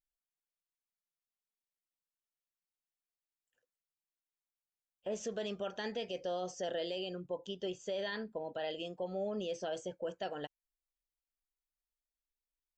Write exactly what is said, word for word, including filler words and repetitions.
Es súper importante que todos se releguen un poquito y cedan como para el bien común y eso a veces cuesta con la...